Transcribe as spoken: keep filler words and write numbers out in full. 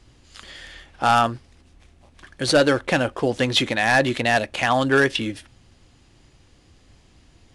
Um, there's other kind of cool things you can add. You can add a calendar if you've